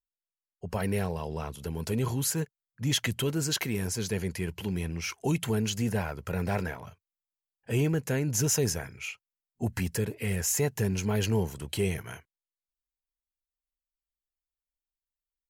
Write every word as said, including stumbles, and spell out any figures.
O painel ao lado da montanha-russa diz que todas as crianças devem ter pelo menos oito anos de idade para andar nela. A Emma tem dezasseis anos. O Peter é sete anos mais novo do que a Emma.